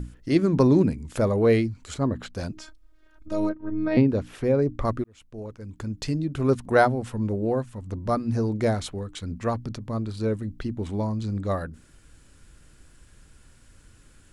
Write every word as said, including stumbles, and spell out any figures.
Even ballooning fell away to some extent, though it remained a fairly popular sport and continued to lift gravel from the wharf of the Bun Hill Gas Works and drop it upon deserving people's lawns and gardens.